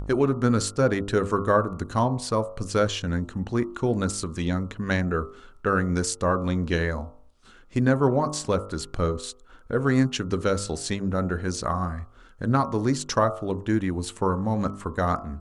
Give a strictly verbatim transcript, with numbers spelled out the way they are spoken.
It would have been a study to have regarded the calm self-possession and complete coolness of the young commander during this startling gale. He never once left his post. Every inch of the vessel seemed under his eye, and not the least trifle of duty was for a moment forgotten.